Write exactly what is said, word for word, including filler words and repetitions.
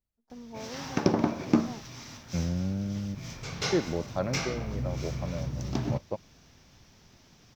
같은 거를 하는 것 같아요. 음. 혹시 뭐 다른 게임이라고 하면은 어떤